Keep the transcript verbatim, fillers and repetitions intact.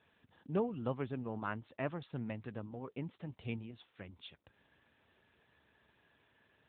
No lovers in romance ever cemented a more instantaneous friendship.